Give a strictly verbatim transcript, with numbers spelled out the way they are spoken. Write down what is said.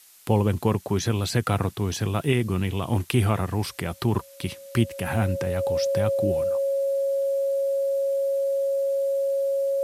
Polvenkorkuisella sekarotuisella Egonilla on kihara ruskea turkki, pitkä häntä ja kostea kuono.